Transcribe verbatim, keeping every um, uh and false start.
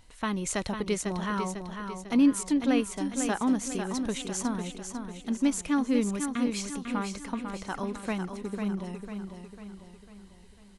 Fanny set up a dismal howl, and instant later Sir Honesty was pushed aside, and Miss Calhoun was anxiously trying to comfort her old friend through the window.